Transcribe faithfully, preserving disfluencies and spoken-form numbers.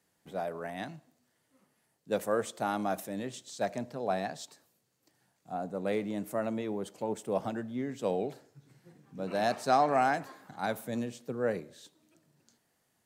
I ran. The first time I finished, second to last. Uh, the lady in front of me was close to one hundred years old, but that's all right. I finished the race.